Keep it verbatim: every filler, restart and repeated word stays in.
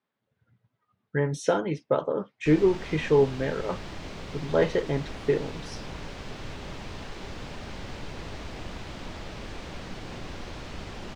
Ramsani's brother Jugal Kishore Mehra would later enter films.